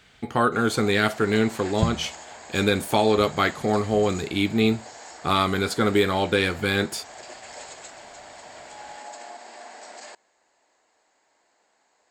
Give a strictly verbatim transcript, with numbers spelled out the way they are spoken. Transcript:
partners in the afternoon for lunch, and then followed up by cornhole in the evening. Um, and it's going to be an all-day event.